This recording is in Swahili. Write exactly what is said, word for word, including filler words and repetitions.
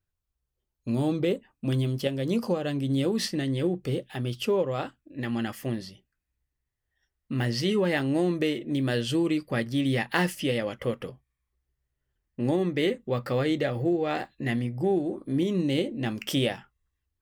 Ng'ombe mwenye mchanganyiko wa rangi nyeusi na nyeupe amechorwa na mwanafunzi. Maziwa ya ng'ombe ni mazuri kwa ajili ya afya ya watoto. Ng'ombe wa kawaida huwa na miguu minne na mkia.